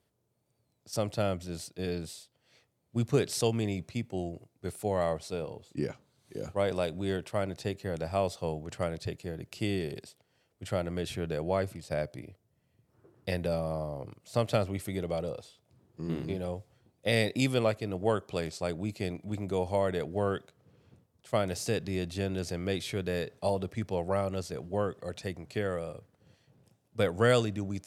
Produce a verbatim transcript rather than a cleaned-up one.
sometimes is is we put so many people before ourselves. Yeah, yeah. Right? Like we're trying to take care of the household. We're trying to take care of the kids. We're trying to make sure that wifey's happy. And um, sometimes we forget about us, mm-hmm. you know? And even like in the workplace, like we can we can go hard at work trying to set the agendas and make sure that all the people around us at work are taken care of. But rarely do we